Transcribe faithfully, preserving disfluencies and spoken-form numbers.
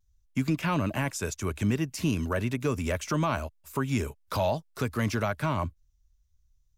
you can count on access to a committed team ready to go the extra mile for you. Call, click Grainger dot com,